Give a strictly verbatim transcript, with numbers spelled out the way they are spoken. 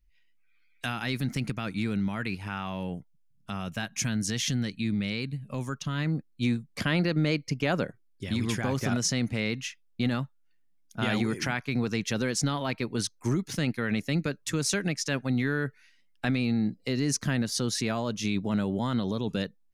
uh, I even think about you and Marty, how uh, that transition that you made over time, you kind of made together. Yeah, you we were both out. on the same page, you know? Uh, yeah, you were we, tracking with each other. It's not like it was groupthink or anything, but to a certain extent, when you're, I mean, it is kind of sociology one oh one a little bit.